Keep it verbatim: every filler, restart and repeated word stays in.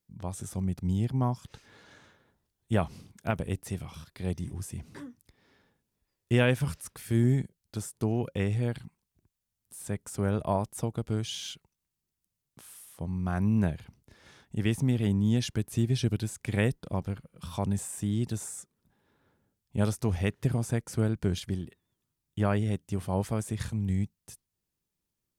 was es so mit mir macht. Ja, eben jetzt einfach gerade raus. Ich habe einfach das Gefühl, dass du eher sexuell angezogen bist von Männern. Ich weiss, wir haben nie spezifisch über das geredet, aber kann es sein, dass, ja, dass du heterosexuell bist? Weil ja, ich hätte auf jeden Fall sicher nichts